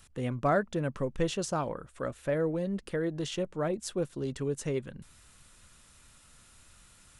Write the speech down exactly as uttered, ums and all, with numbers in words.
They embarked in a propitious hour, for a fair wind carried the ship right swiftly to its haven.